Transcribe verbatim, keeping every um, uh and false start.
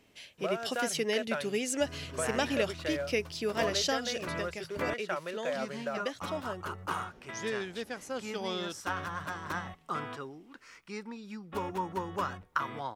Et les professionnels du tourisme, c'est Marie-Laure Pic qui aura la charge du Dunkerquois et des Flandres et Bertrand Ringot. Je vais faire ça sur... Euh...